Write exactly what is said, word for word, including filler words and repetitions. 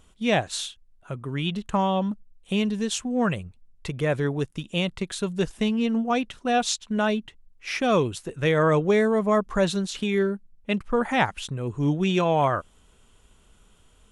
"Yes," agreed Tom, "and this warning, together with the antics of the thing in white last night, shows that they are aware of our presence here, and perhaps know who we are."